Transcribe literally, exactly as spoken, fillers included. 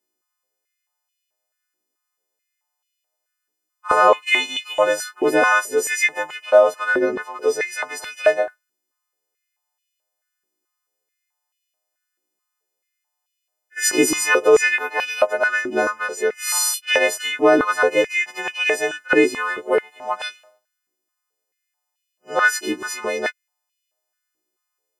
Pues además los que se sienten preparados para el de fondo seis han visto el trailer. Es que sí, cierto, yo digo que vale la pena ver la inversión. Pero es que igual, o sea, ¿qué te parece el precio del juego como tal? No, es que pues imagina.